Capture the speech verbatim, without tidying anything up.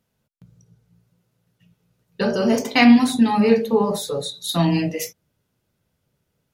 Los dos extremos no virtuosos son el deseo.